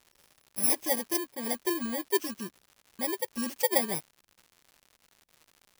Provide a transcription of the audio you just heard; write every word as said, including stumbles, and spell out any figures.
ആ ചെറുക്കൻ കളത്തിൽ മൂക്ക് ചുറ്റി നമുക്ക് തിരിച്ചു പോകാൻ.